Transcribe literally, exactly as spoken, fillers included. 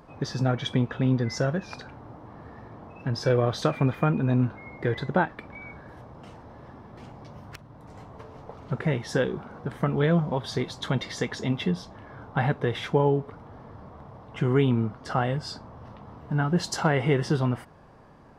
This has now just been cleaned and serviced, and so I'll start from the front and then go to the back. Okay, so the front wheel, obviously it's twenty-six inches. I had the Schwalbe Dream tyres, and now this tyre here, this is on the